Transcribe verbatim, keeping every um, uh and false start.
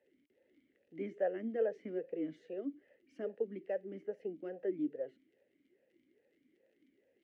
Des de l'any de la seva creació, s'han publicat més de cinquanta llibres.